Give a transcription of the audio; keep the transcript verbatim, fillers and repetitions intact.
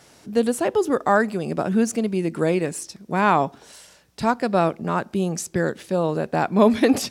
The disciples were arguing about who's going to be the greatest. Wow. Talk about not being spirit-filled at that moment.